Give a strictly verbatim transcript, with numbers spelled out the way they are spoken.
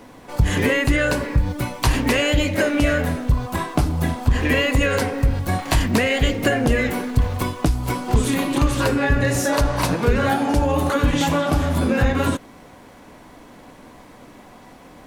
Les vieux méritent mieux. Les vieux méritent mieux. Poursuivent tous le même dessin, un peu d'amour au creux du chemin, le même